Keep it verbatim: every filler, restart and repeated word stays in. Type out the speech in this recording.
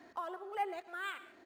อ๋อแล้วเพิ่งเล่นเล็กมาก